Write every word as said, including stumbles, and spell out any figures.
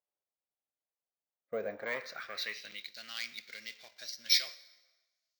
Roedd e'n grêt achos aethon ni gyda nain i brynu popeth yn y siop.